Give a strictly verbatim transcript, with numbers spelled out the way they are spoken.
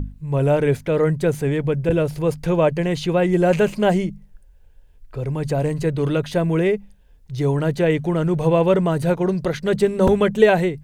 मला रेस्टॉरंटच्या सेवेबद्दल अस्वस्थ वाटण्याशिवाय इलाजच नाही. कर्मचाऱ्यांच्या दुर्लक्षामुळे जेवणाच्या एकूण अनुभवावर माझ्याकडून प्रश्नचिन्ह उमटले आहे.